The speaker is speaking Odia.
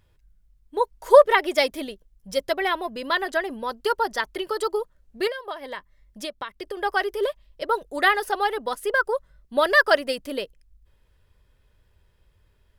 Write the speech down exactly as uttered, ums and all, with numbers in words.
ମୁଁ ଖୁବ୍ ରାଗିଯାଇଥିଲି ଯେତେବେଳେ ଆମ ବିମାନ ଜଣେ ମଦ୍ୟପ ଯାତ୍ରୀଙ୍କ ଯୋଗୁଁ ବିଳମ୍ବ ହେଲା, ଯିଏ ପାଟିତୁଣ୍ଡ କରିଥିଲେ ଏବଂ ଉଡ଼ାଣ ସମୟରେ ବସିବାକୁ ମନା କରିଦେଇଥିଲେ।